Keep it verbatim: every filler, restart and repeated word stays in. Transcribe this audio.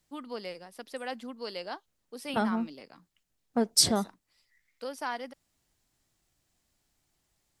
झूठ बोलेगा, सबसे बड़ा झूठ बोलेगा, उसे हाँ इनाम हाँ। मिलेगा। अच्छा। वैसा। तो सारे